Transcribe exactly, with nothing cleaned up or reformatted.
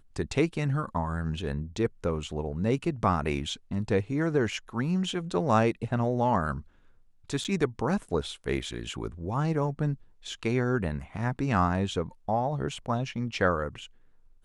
to take in her arms and dip those little naked bodies, and to hear their screams of delight and alarm, to see the breathless faces with wide-open, scared, and happy eyes of all her splashing cherubs,